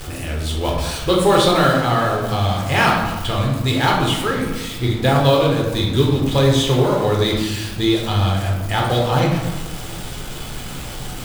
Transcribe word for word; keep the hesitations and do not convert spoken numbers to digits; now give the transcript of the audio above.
as well. Look for us on our, our uh, app, Tony. The app is free. You can download it at the Google Play Store or the, the uh, Apple iPhone.